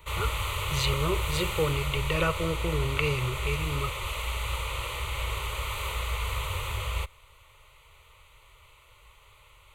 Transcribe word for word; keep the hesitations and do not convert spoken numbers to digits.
zino zikoonedde ddala ku nkulungo eno eri mu